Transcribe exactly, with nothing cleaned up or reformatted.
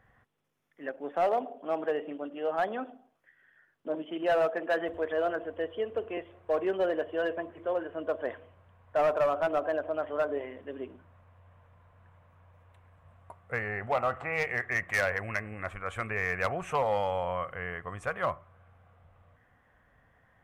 El acusado, un hombre de cincuenta y dos años, domiciliado acá en calle Pueyrredón setecientos, que es oriundo de la ciudad de San Cristóbal de Santa Fe. Estaba trabajando acá en la zona rural de, de Brigna. Eh, bueno, ¿qué, eh, ¿qué hay? ¿Una, una situación de, de abuso, eh, comisario?